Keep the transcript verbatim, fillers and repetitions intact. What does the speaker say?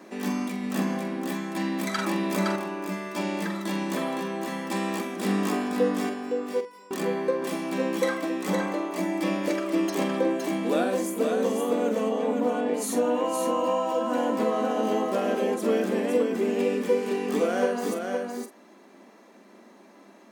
Bless the Lord, oh my soul, and all that is within me. Bless